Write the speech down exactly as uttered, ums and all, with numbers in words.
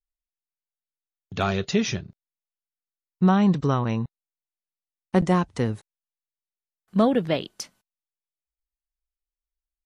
Dietitian. Mind-blowing. Adaptive. Motivate.